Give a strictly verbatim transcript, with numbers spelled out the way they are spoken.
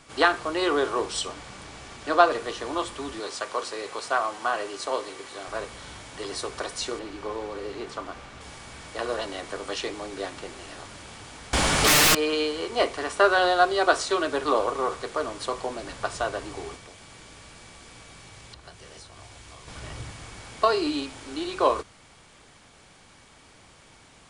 bianco, nero e rosso. Mio padre fece uno studio e si accorse che costava un mare di soldi, che bisogna fare delle sottrazioni di colore, insomma, e allora niente, lo facemmo in bianco e nero. E niente, era stata la mia passione per l'horror, che poi non so come mi è passata di colpo. Infatti adesso non, non lo credo. Poi mi ricordo